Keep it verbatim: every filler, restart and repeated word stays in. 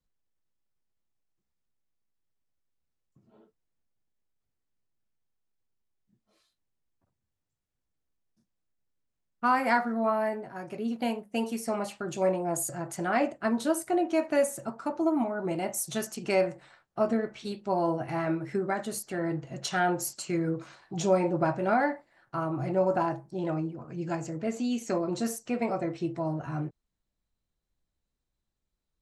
Hi, everyone. Uh, good evening. Thank you so much for joining us uh, tonight. I'm just going to give this a couple of more minutes just to give other people um, who registered a chance to join the webinar. Um, I know that, you know, you, you guys are busy, so I'm just giving other people um,